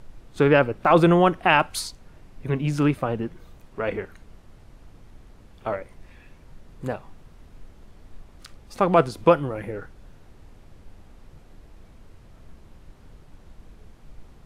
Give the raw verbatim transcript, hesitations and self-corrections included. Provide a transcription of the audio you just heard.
So if you have a thousand and one apps, you can easily find it right here. Alright, now let's talk about this button right here.